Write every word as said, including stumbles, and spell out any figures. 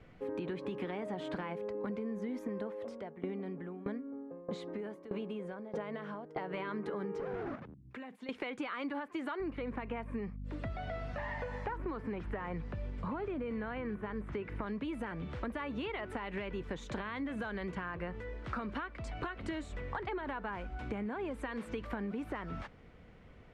die durch die Gräser streift und den süßen Duft der blühenden Blumen, spürst du, wie die Sonne deine Haut erwärmt und plötzlich fällt dir ein, du hast die Sonnencreme vergessen. Das muss nicht sein. Hol dir den neuen Sunstick von Bisan und sei jederzeit ready für strahlende Sonnentage. Kompakt, praktisch und immer dabei. Der neue Sunstick von Bisan.